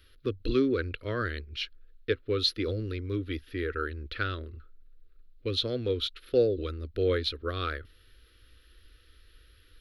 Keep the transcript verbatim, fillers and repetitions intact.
The Blue and Orange, it was the only movie theater in town, was almost full when the boys arrived.